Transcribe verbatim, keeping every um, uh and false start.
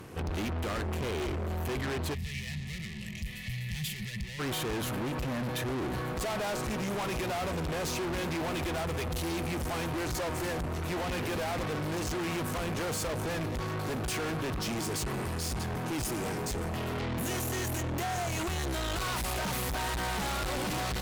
A deep, dark cave, figuratively and literally. Pastor Gregory says we can too. God asks you, do you want to get out of the mess you're in? Do you want to get out of the cave you find yourself in? Do you want to get out of the misery you find yourself in? Then turn to Jesus Christ. He's the answer. This is the day when the lost are found.